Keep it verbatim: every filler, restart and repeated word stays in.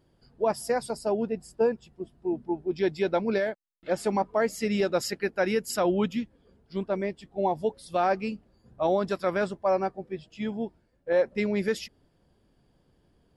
O acesso à saúde é distante para o dia a dia da mulher. Essa é uma parceria da Secretaria de Saúde, juntamente com a Volkswagen, onde, através do Paraná Competitivo, é, tem um investimento.